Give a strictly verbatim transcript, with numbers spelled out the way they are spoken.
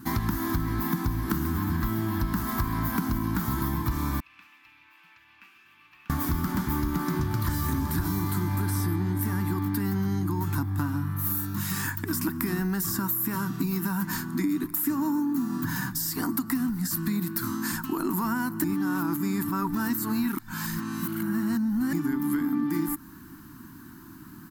Sacia y da dirección. Siento que mi espíritu vuelva a ti. Viva y